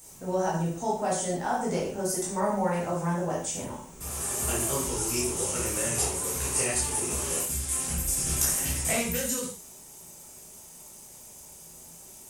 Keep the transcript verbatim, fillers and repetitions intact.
We'll have a new poll question of the day posted tomorrow morning over on the Weather Channel. An unbelievable, unimaginable catastrophe. A vigil.